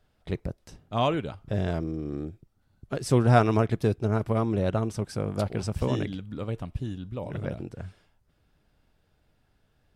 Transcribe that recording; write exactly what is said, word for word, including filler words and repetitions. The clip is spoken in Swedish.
klippet. Ja, det gjorde jag. Um, såg du det här när de hade klippt ut den här programledaren så också verkade det så fånig. Vad heter han? Pilblad? Jag vet inte.